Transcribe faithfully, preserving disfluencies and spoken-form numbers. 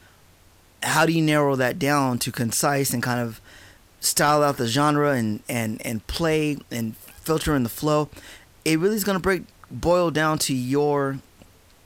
how do you narrow that down to concise and kind of style out the genre and, and, and play and filter in the flow? It really is going to break boil down to your